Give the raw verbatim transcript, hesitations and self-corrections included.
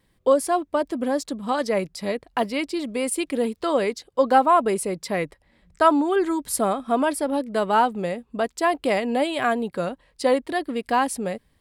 ओसब पथभ्रष्ट भऽ जाइत छथि आ जे चीज बेसिक रहितो अछि ओ गँवा बैसैत छथि तँ मूल रूपसँ हमरसभक दबावमे बच्चाकेँ नहि आनि कऽ चरित्रक विकासमे